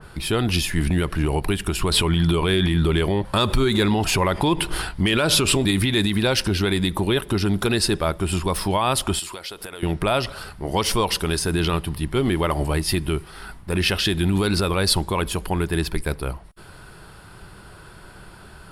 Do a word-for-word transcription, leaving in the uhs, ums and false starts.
J'y suis venu à plusieurs reprises, que ce soit sur l'île de Ré, l'île d'Oléron, un peu également sur la côte. Mais là, ce sont des villes et des villages que je vais aller découvrir, que je ne connaissais pas. Que ce soit Fouras, que ce soit Châtellerault-Plage. Bon, Rochefort, je connaissais déjà un tout petit peu. Mais voilà, on va essayer de, d'aller chercher de nouvelles adresses encore et de surprendre le téléspectateur.